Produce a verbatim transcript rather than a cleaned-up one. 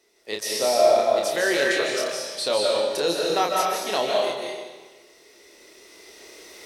It's uh, it's very interesting. So, does not, you know,